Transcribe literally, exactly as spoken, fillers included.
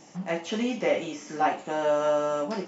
actually there is like a what you